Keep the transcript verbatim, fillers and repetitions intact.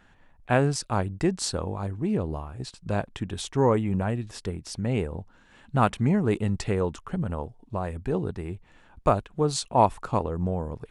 As I did so, I realized that to destroy United States Mail not merely entailed criminal liability, but was off-color morally.